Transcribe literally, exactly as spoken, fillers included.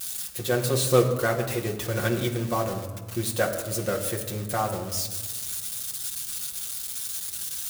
The gentle slope gravitated to an uneven bottom, whose depth was about fifteen fathoms.